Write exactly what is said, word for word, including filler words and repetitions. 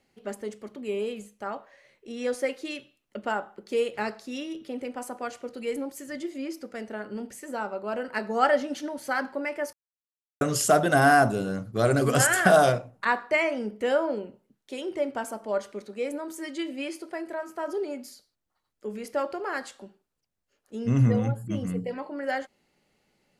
bastante português e tal. E eu sei que, pá, que aqui quem tem passaporte português não precisa de visto para entrar, não precisava. Agora, agora a gente não sabe como é que as Não sabe nada, né? Agora o negócio Mas, tá. até então, quem tem passaporte português não precisa de visto para entrar nos Estados Unidos. O visto é automático. Então, Uhum, assim, você tem uhum. uma comunidade